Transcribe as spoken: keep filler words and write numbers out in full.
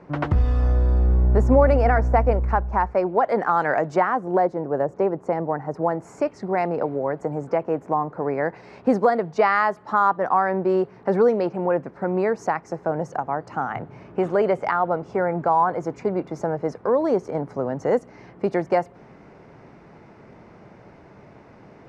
This morning in our second Cup Cafe, what an honor. A jazz legend with us. David Sanborn has won six Grammy Awards in his decades-long career. His blend of jazz, pop, and R and B has really made him one of the premier saxophonists of our time. His latest album, Here and Gone, is a tribute to some of his earliest influences. Features guest